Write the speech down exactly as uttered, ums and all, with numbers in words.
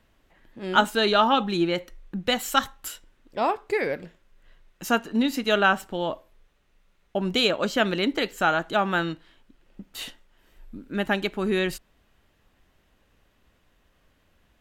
Mm. Alltså jag har blivit besatt. Ja, kul. Så att nu sitter jag och läser på om det och känner väl inte riktigt så här att ja men med tanke på hur